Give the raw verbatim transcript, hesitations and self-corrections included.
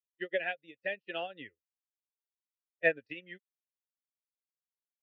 you're going to have the attention on you. And the team you